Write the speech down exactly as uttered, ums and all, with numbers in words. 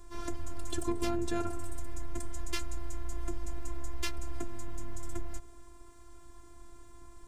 cukup lancar.